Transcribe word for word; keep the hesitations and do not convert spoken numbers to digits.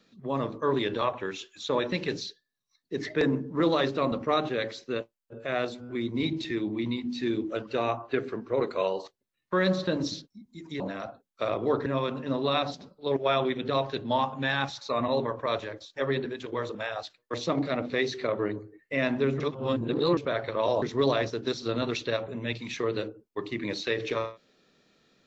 one of early adopters. So I think it's it's been realized on the projects that as we need to, we need to adopt different protocols. For instance, in that uh, work, you know, in, in the last little while, we've adopted ma masks on all of our projects. Every individual wears a mask or some kind of face covering. And there's no one that builders back at all. Just realize that this is another step in making sure that we're keeping a safe job